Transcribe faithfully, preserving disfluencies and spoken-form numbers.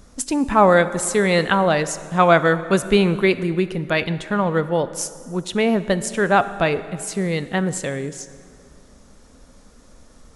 The resisting power of the Syrian allies, however, was being greatly weakened by internal revolts, which may have been stirred up by Assyrian emissaries.